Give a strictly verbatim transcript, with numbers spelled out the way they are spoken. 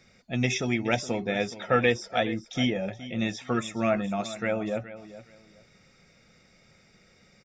initially wrestled as Curtis Iaukea in his first run in Australia.